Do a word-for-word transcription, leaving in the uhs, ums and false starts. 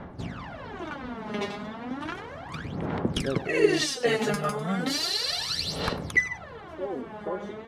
That is at the moment. Oh, forty.